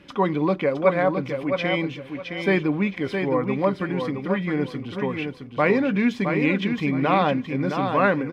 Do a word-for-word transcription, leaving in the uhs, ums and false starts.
going to look at what happens if we change, if we change, say, the weakest floor, the one producing three units of distortion. By introducing the H M T nine in this environment,